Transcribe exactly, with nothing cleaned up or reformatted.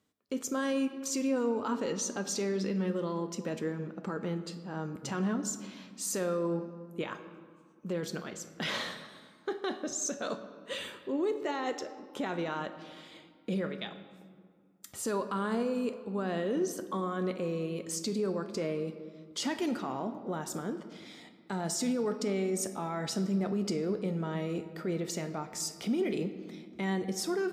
It's my studio office upstairs in my little two-bedroom apartment um, townhouse. So yeah, there's noise. So with that caveat, here we go. So I was on a Studio Workday check-in call last month. Uh, Studio Workdays are something that we do in my Creative Sandbox community, and it's sort of